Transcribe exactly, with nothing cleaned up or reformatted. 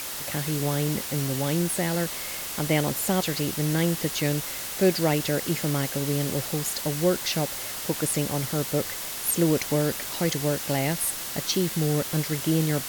Cathie Wine in the Wine Cellar. And then on Saturday, the ninth of June, food writer Aoife McElwain will host a workshop focusing on her book, Slow at Work, How to Work Less, Achieve More and Regain Your